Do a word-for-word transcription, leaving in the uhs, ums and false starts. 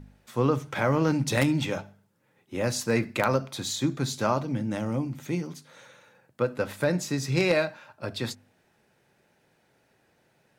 full of peril and danger. Yes, they've galloped to superstardom in their own fields, but the fences here are just